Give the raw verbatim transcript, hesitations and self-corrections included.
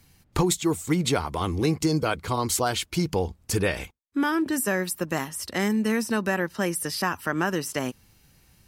Post your free job on linkedin.com slash people today. Mom deserves the best, and there's no better place to shop for Mother's Day